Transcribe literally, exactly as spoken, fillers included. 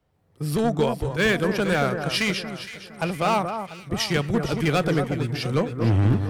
זוג או הבודד, לא משנה, הקשיש, הלוואה בשיעבוד הדירת המגורים שלו.